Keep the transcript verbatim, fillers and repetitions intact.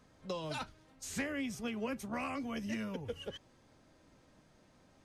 No. Seriously, what's wrong with you?